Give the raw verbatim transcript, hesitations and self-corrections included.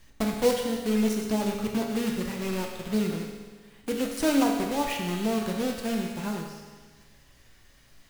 Unfortunately, Missus Darling could not leave without going out to the window. It looked so like the washing and Margaret her turn of the house.